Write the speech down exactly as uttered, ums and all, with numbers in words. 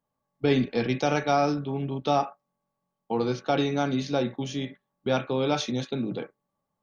Behin herritarrak ahaldunduta, ordezkariengan isla ikusi beharko dela sinesten dute.